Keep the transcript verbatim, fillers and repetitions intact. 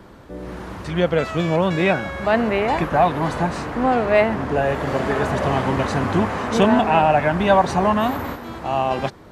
Sílvia Pérez-Cruz, molt bon dia. Bon dia. Què tal, com estàs? Molt bé. Un plaer compartir aquesta estona de conversa amb tu. Som a la Gran Via Barcelona, al